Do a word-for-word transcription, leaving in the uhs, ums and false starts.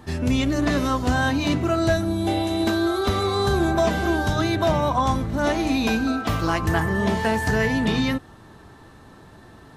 มีเรื่องเอาไว้ประลึงบอกรวยบอกไพ่กลายนั่งแต่ใส่เนียง